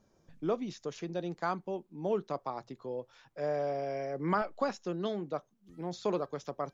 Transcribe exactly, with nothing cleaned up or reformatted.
L'ho visto scendere in campo molto apatico, eh, ma questo non, da, non solo da questa partita,